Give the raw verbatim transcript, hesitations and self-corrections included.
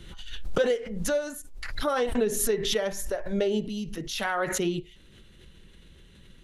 but it does kind of suggest that maybe the charity